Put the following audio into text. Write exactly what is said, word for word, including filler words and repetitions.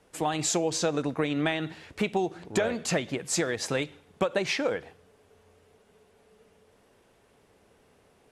Flying saucer, little green men. People don't right. take it seriously, but they should.